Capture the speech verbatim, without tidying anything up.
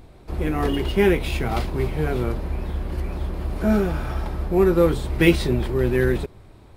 In our mechanics shop, we have a uh, one of those basins where there's